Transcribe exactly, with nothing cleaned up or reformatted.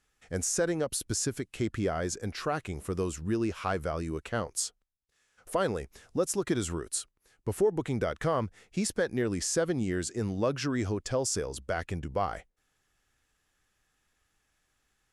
and setting up specific K P Is and tracking for those really high-value accounts. Finally, let's look at his roots. Before Booking dot com, he spent nearly seven years in luxury hotel sales back in Dubai.